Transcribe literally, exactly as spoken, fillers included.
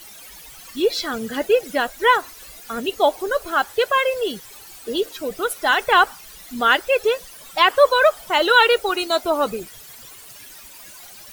কি সাংঘাতিক যাত্রা! আমি কখনো ভাবতে পারিনি এই ছোট স্টার্টআপ মার্কেটে এত বড় খেলোয়াড়ে পরিণত হবে।